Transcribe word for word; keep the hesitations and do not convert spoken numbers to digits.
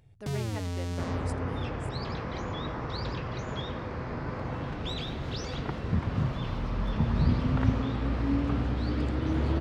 The ring had been the most